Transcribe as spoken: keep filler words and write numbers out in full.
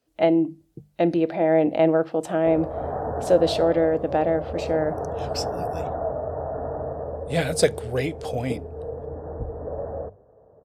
and and be a parent and work full time. So the shorter, the better, for sure. Absolutely. Yeah, that's a great point.